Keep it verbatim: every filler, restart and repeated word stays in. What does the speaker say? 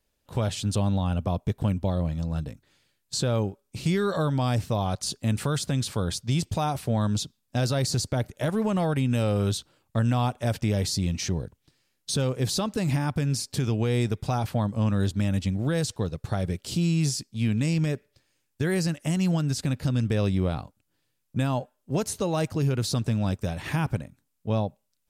questions online about Bitcoin borrowing and lending. So here are my thoughts. And first things first, these platforms, as I suspect everyone already knows, are not F D I C insured. So if something happens to the way the platform owner is managing risk or the private keys, you name it, there isn't anyone that's going to come and bail you out. Now, what's the likelihood of something like that happening? Well,